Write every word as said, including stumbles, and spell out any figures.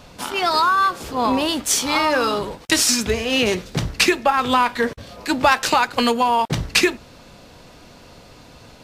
I feel awful. Me too. Oh. This is the end. Goodbye, locker. Goodbye, clock on the wall.